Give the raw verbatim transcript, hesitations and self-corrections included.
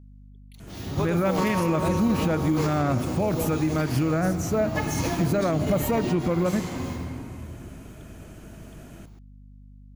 verrà meno la fiducia di una forza di maggioranza, ci sarà un passaggio parlamentare.